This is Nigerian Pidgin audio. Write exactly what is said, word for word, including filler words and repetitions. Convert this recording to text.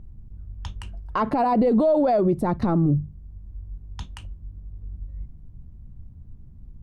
Akara dey go well with akamu.